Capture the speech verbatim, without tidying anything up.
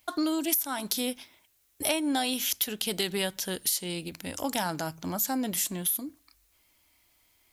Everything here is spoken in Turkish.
Nuri sanki en naif Türk edebiyatı şeyi gibi. O geldi aklıma. Sen ne düşünüyorsun?